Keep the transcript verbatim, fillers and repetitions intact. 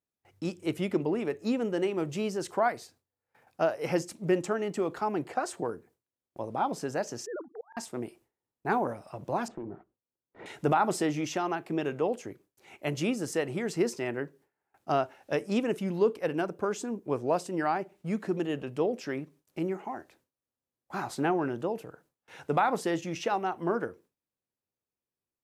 if you can believe it, even the name of Jesus Christ uh, has been turned into a common cuss word. Well, the Bible says that's a sin of blasphemy. Now we're a, a blasphemer. The Bible says you shall not commit adultery. And Jesus said, here's His standard. Uh, uh, even if you look at another person with lust in your eye, you committed adultery in your heart. Wow, so now we're an adulterer. The Bible says you shall not murder.